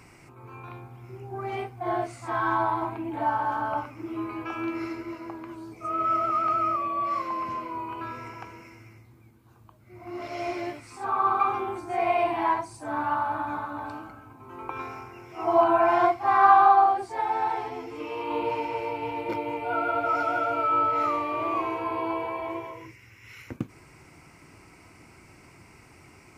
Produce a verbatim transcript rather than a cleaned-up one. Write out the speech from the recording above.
With the sound of music, with songs they have sung for a thousand years.